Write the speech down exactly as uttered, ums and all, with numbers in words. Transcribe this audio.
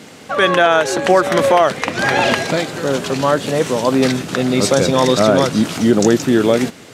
And uh, support from afar. Thanks for, for March and April. I'll be in, in East okay. Lansing all those two uh, months. You, you gonna wait for your luggage?